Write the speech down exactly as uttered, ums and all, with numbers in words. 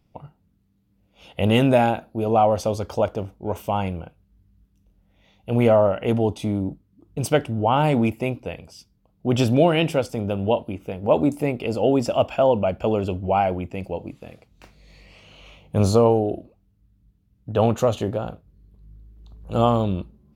more. And in that, we allow ourselves a collective refinement. And we are able to inspect why we think things, which is more interesting than what we think. What we think is always upheld by pillars of why we think what we think. And so don't trust your gut. Um,